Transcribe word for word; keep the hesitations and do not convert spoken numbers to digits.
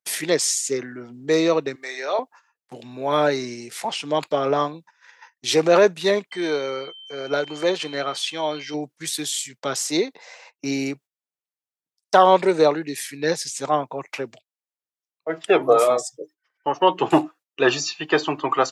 Funès, c'est le meilleur des meilleurs pour moi et franchement parlant, j'aimerais bien que, heu heu, la nouvelle génération un jour puisse se surpasser et tendre vers lui de Funès, ce sera encore très bon. OK, Pour moi, enfin, bah, c'est franchement, ton la justification de ton classement